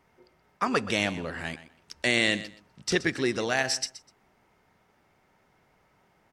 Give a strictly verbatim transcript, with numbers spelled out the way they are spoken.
I'm a gambler, Hank, and typically the last